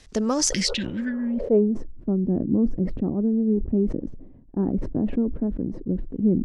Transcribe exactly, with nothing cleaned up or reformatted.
The most extraordinary things from the most extraordinary places are a special preference with him.